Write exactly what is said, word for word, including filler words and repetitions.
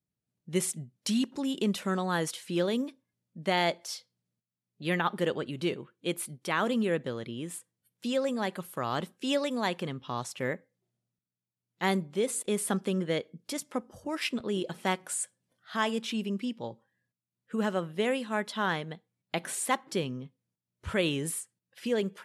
this deeply internalized feeling that you're not good at what you do. It's doubting your abilities, feeling like a fraud, feeling like an imposter. And this is something that disproportionately affects high-achieving people who have a very hard time accepting praise, feeling